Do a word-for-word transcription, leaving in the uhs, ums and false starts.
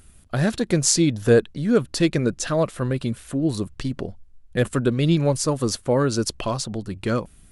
I have to concede that you have taken the talent for making fools of people, and for demeaning oneself as far as it's possible to go.